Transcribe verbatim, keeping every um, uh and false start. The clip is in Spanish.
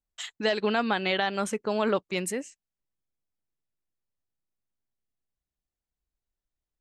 De alguna manera, no sé cómo lo pienses.